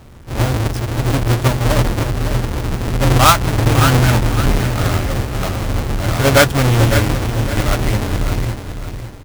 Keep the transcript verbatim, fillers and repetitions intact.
That's when you